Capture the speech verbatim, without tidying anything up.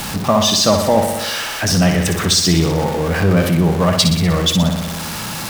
and pass yourself off as an Agatha Christie or, or whoever your writing heroes might